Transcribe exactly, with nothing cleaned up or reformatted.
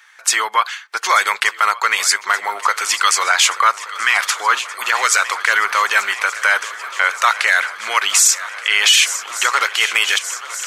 de tulajdonképpen akkor nézzük meg magukat az igazolásokat, mert hogy ugye hozzátok került, ahogy említetted, Tucker, Morris, és gyakorlatilag két négyes